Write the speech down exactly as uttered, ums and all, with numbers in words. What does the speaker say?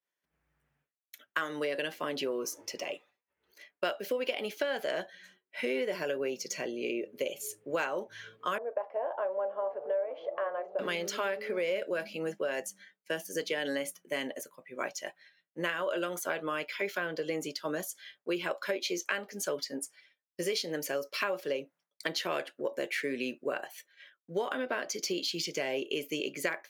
And we are going to find yours today. But before we get any further, who the hell are we to tell you this? Well, I'm Rebecca, I'm one half of Nourish, and I've spent my entire career working with words, first as a journalist, then as a copywriter. Now, alongside my co-founder, Lindsay Thomas, we help coaches and consultants position themselves powerfully and charge what they're truly worth. What I'm about to teach you today is the exact